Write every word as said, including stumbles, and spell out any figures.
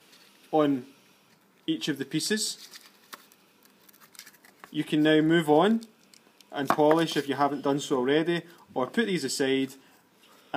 on each of the pieces. You can now move on and polish if you haven't done so already, or put these aside